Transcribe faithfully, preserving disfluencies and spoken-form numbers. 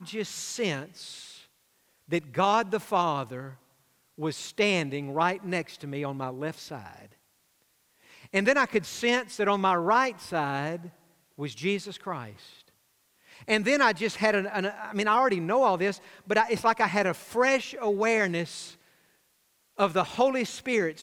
just sense that God the Father was standing right next to me on my left side. And then I could sense that on my right side was Jesus Christ. And then I just had an, an I mean, I already know all this, but I, it's like I had a fresh awareness of the Holy Spirit